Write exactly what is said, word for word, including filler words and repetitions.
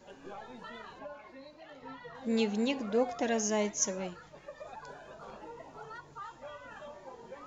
дневник доктора зайцевой